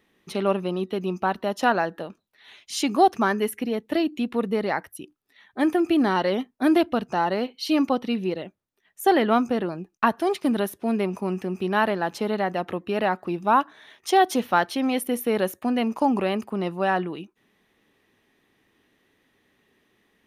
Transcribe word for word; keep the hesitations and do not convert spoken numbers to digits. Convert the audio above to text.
celor venite din partea cealaltă. Și Gottman descrie trei tipuri de reacții: întâmpinare, îndepărtare și împotrivire. Să le luăm pe rând. Atunci când răspundem cu întâmpinare la cererea de apropiere a cuiva, ceea ce facem este să-i răspundem congruent cu nevoia lui.